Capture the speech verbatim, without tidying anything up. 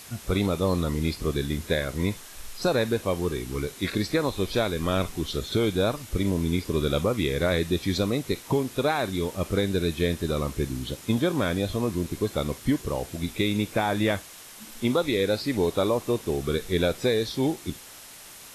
prima donna ministro degli interni, sarebbe favorevole. Il cristiano sociale Markus Söder, primo ministro della Baviera, è decisamente contrario a prendere gente da Lampedusa. In Germania sono giunti quest'anno più profughi che in Italia. In Baviera si vota l'otto ottobre e la C S U,